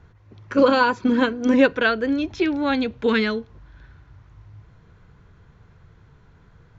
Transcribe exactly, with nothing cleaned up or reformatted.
Классно, но я правда ничего не понял.